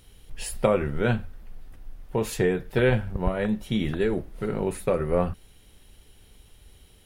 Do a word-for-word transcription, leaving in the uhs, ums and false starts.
Starve på Setre var en tidlig oppe og starva.